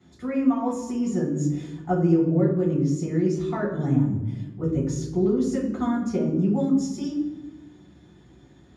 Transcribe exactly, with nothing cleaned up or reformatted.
Stream all seasons of the award-winning series Heartland with exclusive content you won't see